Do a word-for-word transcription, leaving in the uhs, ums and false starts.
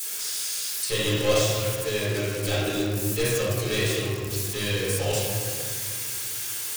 Tag i vores, øh, gerne vil efter bevægelsen, øh, forskning.